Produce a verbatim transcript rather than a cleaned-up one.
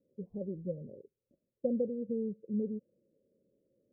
heavy gamers. Somebody who's maybe